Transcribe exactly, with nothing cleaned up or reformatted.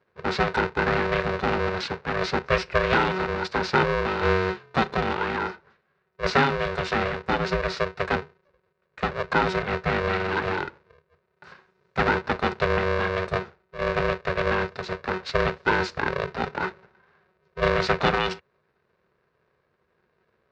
Osatyöperäinen kolmosoppilus opiskelee jäähdynnästä samaa koko ajan. Ja se on niinku se, että varsinkin sitten kun kausin etenee ja kevättä kohta mennään niinku ympärittämään, että sitten sinne päästään, niin tota, niin se korostuu.